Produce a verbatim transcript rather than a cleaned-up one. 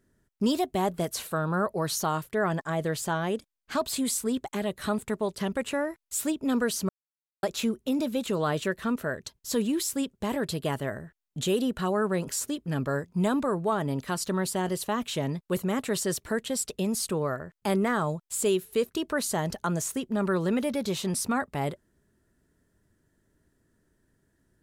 Need a bed that's firmer or softer on either side? Helps you sleep at a comfortable temperature? Sleep Number Smart lets you individualize your comfort so you sleep better together. J D Power ranks Sleep Number number one in customer satisfaction with mattresses purchased in-store. And now, save fifty percent on the Sleep Number Limited Edition Smart Bed